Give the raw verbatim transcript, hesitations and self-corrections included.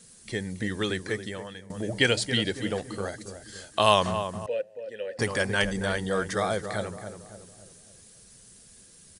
can be really picky on, and we'll get us beat if we don't correct. Um, but you know, I think that ninety-nine yard drive kind of